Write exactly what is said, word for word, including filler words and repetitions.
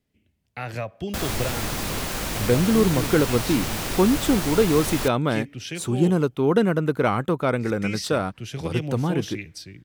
பெங்களூர் மக்களை பத்தி கொஞ்சம் கூட யோசிக்காம சுயநலத்தோட நடந்துக்கிற ஆட்டோக்காரங்களை நினைச்சா வருத்தமா இருக்கு.